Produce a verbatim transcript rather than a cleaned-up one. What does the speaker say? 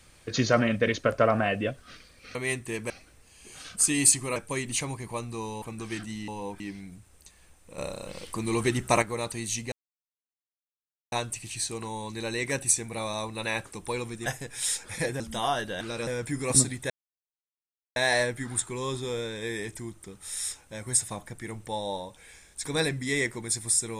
decisamente rispetto alla media. Ovviamente, beh, sì, sicuramente. Poi diciamo che quando, quando vedi uh, quando lo vedi paragonato ai giganti che ci sono nella Lega ti sembra un anetto, poi lo vedi in realtà ed è la più grosso di te, è più muscoloso e, e tutto. Eh, questo fa capire un po'. Secondo me l'N B A è come se fossero